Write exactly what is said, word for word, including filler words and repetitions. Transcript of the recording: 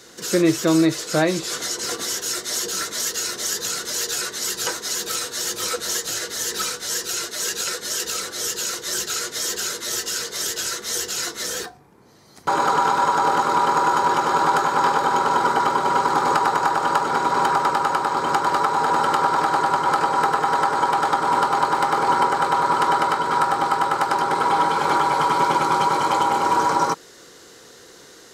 finished on this page.